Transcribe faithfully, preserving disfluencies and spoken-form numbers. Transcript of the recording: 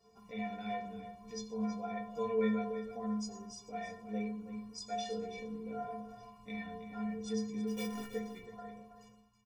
and I'm just blown away, blown away by the performances, by late, late especially, and, uh, and, and it's just beautiful. It's great to be part of it.